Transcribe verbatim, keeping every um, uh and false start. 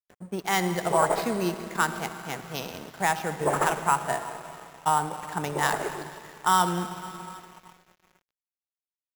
the end of our two-week content campaign, Crash or Boom, How to Profit, um, coming next. Um,